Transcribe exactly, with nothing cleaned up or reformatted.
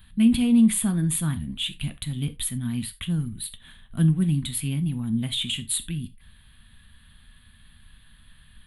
Maintaining sullen silence, she kept her lips and eyes closed, unwilling to see anyone lest she should speak.